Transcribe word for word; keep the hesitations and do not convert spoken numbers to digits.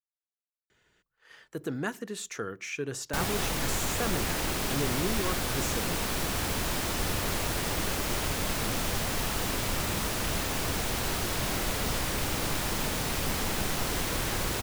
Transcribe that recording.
that the Methodist Church should establish a seminary in the New York vicinity.